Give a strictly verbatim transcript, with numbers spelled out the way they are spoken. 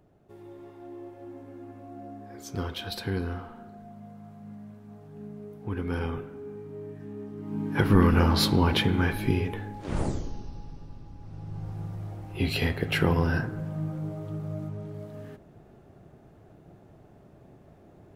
It's not just her though. What about everyone else watching my feed? You can't control that.